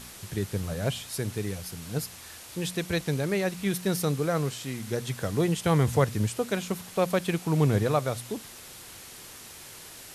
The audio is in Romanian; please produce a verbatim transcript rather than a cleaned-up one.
prieteni la Iași, Senteria se numesc. Sunt niște prieteni de-a mei, adică Iustin Sânduleanu și gagica lui, niște oameni foarte mișto care și-au făcut o afacere cu lumânări. El avea stup